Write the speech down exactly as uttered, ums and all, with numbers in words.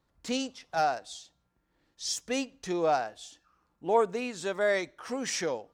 Teach us. Speak to us. Lord, these are very crucial